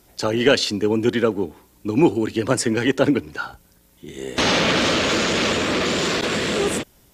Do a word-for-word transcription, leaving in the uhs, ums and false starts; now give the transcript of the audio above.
자기가 신대원들이라고 너무 어리게만 생각했다는 겁니다. 예.